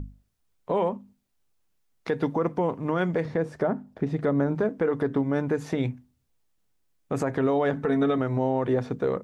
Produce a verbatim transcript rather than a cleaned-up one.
O que tu cuerpo no envejezca físicamente, pero que tu mente sí. O sea, que luego vayas perdiendo la memoria, se te va.